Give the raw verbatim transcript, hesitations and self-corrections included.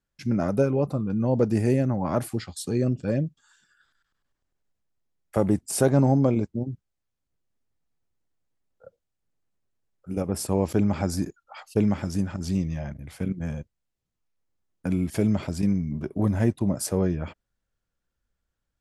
مش من اعداء الوطن، لان هو بديهيا هو عارفه شخصيا، فاهم؟ فبيتسجنوا هما الاثنين. لا بس هو فيلم حزين، فيلم حزين حزين يعني الفيلم. الفيلم حزين ب- ونهايته مأساوية.